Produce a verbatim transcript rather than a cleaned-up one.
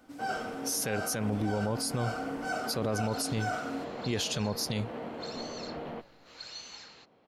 Serce mu biło mocno, coraz mocniej, jeszcze mocniej.